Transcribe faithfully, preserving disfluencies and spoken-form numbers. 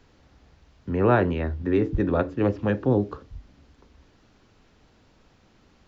millania двести двадцать восьмой полк.